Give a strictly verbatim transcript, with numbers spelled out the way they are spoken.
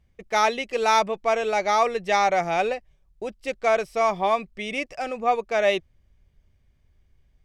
दीर्घकालिक लाभ पर लगाओल जा रहल उच्च कर सँ हम पीड़ित अनुभव करैत छी।